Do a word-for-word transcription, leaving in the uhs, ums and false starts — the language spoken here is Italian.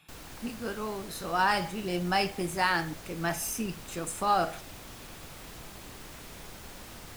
Vigoroso, agile, mai pesante, massiccio, forte.